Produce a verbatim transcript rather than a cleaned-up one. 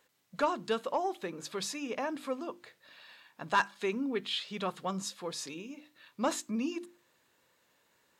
God doth all things foresee and forelook, and that thing which he doth once foresee must needs